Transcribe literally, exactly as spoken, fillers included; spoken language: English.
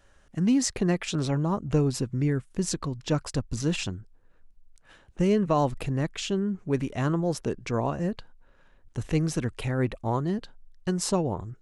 And these connections are not those of mere physical juxtaposition. They involve connection with the animals that draw it, the things that are carried on it, and so on.